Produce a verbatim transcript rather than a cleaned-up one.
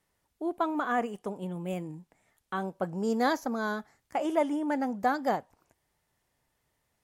upang maari itong inumin. Ang pagmina sa mga kailaliman ng dagat